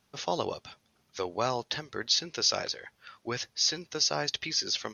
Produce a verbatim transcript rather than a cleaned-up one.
The follow-up, "The Well-Tempered Synthesizer", with synthesized pieces from